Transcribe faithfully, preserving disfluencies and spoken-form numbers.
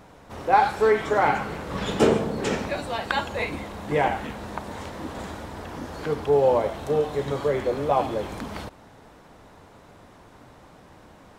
That's free track. Feels like nothing. Yeah. Good boy. Walk, give him a breather. Lovely.